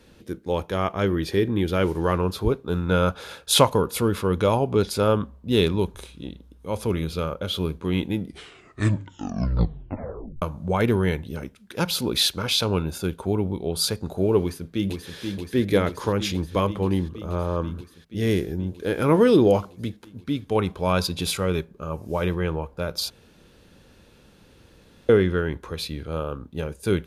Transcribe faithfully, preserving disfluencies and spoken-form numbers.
like uh, over his head, and he was able to run onto it and uh, soccer it through for a goal. But um, yeah, look, I thought he was uh, absolutely brilliant. And, and um, weight around, you know, absolutely smashed someone in the third quarter or second quarter with a big, with a big, with big, uh, crunching bump on him. Um, yeah, and and I really like big, big body players that just throw their uh, weight around like that. So very, very impressive. Um, you know, third